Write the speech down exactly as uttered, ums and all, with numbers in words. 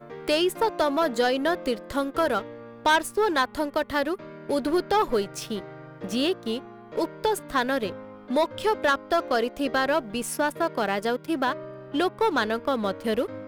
ତେଇଶତମ ଜୈନ ତୀର୍ଥଙ୍କର ପାର୍ଶ୍ୱନାଥଙ୍କଠାରୁ ଉଦ୍ଭୂତ ହୋଇଛି, ଯିଏକି ଉକ୍ତ ସ୍ଥାନରେ ମୋକ୍ଷ ପ୍ରାପ୍ତ କରିଥିବାର ବିଶ୍ୱାସ କରାଯାଉଥିବା ଲୋକମାନଙ୍କ ମଧ୍ୟରୁ